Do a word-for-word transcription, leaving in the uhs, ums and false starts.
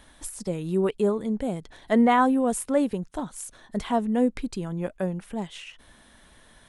Yesterday you were ill in bed, and now you are slaving thus, and have no pity on your own flesh.